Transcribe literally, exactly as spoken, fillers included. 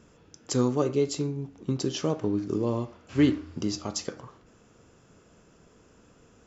To avoid getting into trouble with the law, read this article.